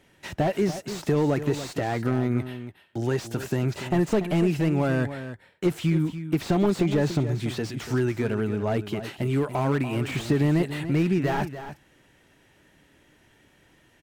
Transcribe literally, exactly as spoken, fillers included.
That is still like this staggering list of things. And it's like anything where if you if someone suggests something to you, says it's really good, I really like it, and you're already interested in it, maybe that